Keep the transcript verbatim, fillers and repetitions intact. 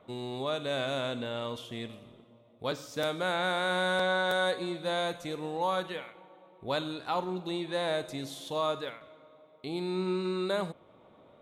ولا ناصر والسماء ذات الرجع والأرض ذات الصدع إنه